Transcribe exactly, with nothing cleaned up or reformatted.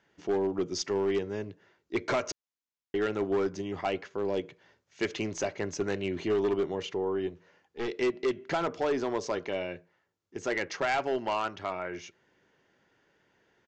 forward with the story, and then it cuts. You're in the woods and you hike for like fifteen seconds, and then you hear a little bit more story, and it it, it kind of plays almost like a it's like a travel montage.